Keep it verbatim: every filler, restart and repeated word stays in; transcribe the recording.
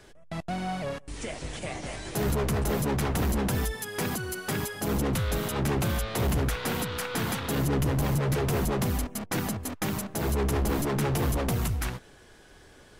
Death Cannon.